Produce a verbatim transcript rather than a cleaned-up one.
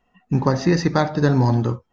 In qualsiasi parte del mondo.